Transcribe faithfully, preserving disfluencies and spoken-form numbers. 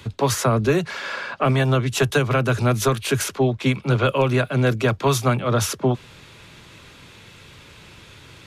posady, a mianowicie te w radach nadzorczych spółki Veolia Energia Poznań oraz spółki